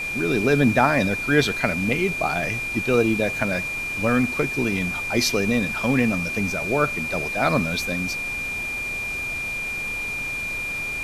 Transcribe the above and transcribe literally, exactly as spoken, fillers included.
really live and die, and their careers are kind of made by the ability to kind of learn quickly and isolate in and hone in on the things that work and double down on those things.